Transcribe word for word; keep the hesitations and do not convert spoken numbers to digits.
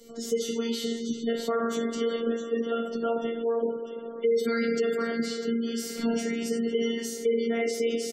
The situation that farmers are dealing with in the developing world is very different in these countries than it is in the United States.